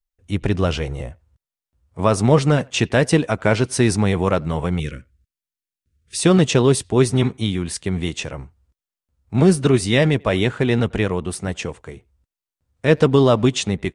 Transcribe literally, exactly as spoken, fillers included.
и предложения. Возможно, читатель окажется из моего родного мира. Все началось поздним июльским вечером. Мы с друзьями поехали на природу с ночевкой. Это был обычный пикник.